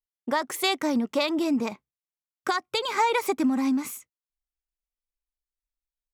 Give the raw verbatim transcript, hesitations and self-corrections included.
学生会の権限で勝手に入らせてもらいます。